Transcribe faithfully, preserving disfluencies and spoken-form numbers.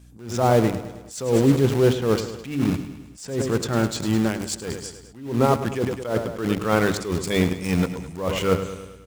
residing. So we just wish her a speedy, safe return to the United States. We will not forget the fact that Brittney Griner is still detained in Russia.